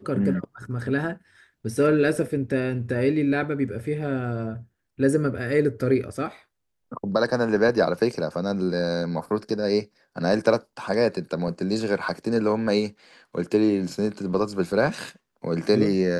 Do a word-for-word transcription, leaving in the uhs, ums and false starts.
فكر كده امم ومخمخ لها. بس هو للاسف انت انت قايل لي اللعبه بيبقى فيها لازم ابقى قايل الطريقه صح؟ خد بالك انا اللي بادي على فكره، فانا اللي المفروض كده ايه. انا قايل ثلاث حاجات، انت ما قلتليش غير حاجتين اللي هم ايه. قلت لي صينيه البطاطس بالفراخ، وقلت ايوه. لي